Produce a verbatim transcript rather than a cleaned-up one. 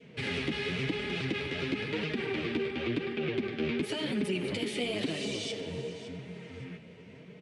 Fahren Sie mit der Fähre.